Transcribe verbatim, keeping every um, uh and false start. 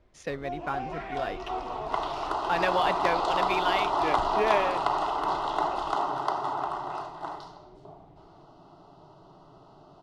So many fans would be like, I know what I don't want to be like. Yeah. yeah.